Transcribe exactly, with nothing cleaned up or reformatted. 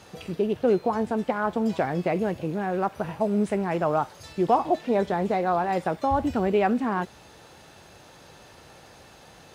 自己亦都要關心家中長者，因為其中有一粒係空星喺度啦。如果屋企有長者嘅話咧，就多啲同佢哋飲茶。